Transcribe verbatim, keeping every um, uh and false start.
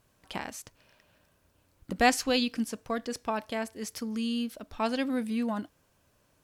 podcast. The best way you can support this podcast is to leave a positive review on